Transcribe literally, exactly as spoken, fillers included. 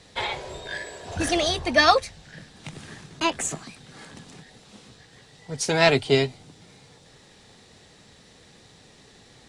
He's gonna eat the goat? Excellent. What's the matter, kid?